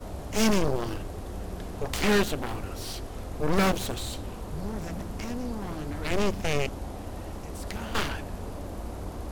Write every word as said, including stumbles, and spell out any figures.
anyone who cares about us, who loves us more than anyone or anything. It's God.